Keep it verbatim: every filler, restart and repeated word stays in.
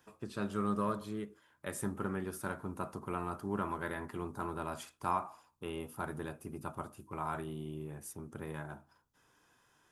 che c'è al giorno d'oggi è sempre meglio stare a contatto con la natura, magari anche lontano dalla città e fare delle attività particolari è sempre,